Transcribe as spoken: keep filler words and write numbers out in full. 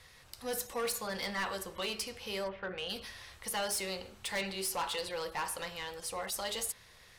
was porcelain, and that was way too pale for me because I was doing trying to do swatches really fast on my hand in the store. So I just